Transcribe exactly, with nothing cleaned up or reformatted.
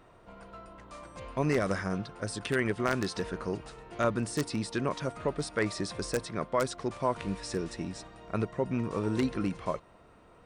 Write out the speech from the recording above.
On the other hand, as securing of land is difficult, urban cities do not have proper spaces for setting up bicycle parking facilities, and the problem of illegally parked